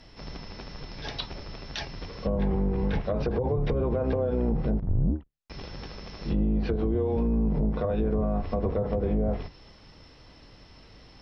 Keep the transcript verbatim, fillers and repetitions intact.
Um, hace poco estuve tocando en, en y se subió un, un caballero a, a tocar batería